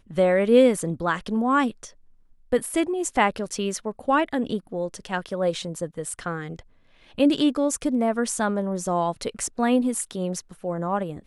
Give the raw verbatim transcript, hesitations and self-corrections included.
There it is in black and white. But Sidney's faculties were quite unequal to calculations of this kind, and Eagles could never summon resolve to explain his schemes before an audience.